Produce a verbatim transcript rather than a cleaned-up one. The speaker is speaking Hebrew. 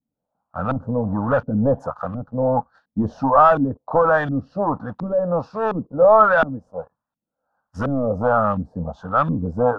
אנחנו גאולת הנצח, אנחנו ישועה לכל האנושות, לכל האנושות, לא לעם ישראל. זה, זה המשימה שלנו, וזה